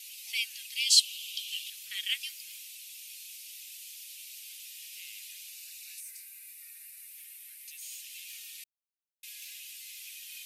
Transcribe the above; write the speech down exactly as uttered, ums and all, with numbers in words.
cento tres punto catro a Radio Común.